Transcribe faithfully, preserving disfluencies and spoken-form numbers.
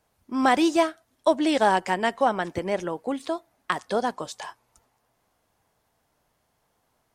Marilla obliga a Kanako a mantenerlo oculto a toda costa.